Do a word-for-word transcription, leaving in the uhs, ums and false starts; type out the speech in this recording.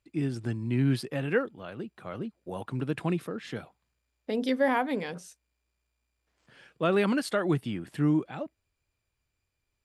is the news editor. Lily, Carly, welcome to the twenty-first show. Thank you for having us. Lily, I'm going to start with you. Throughout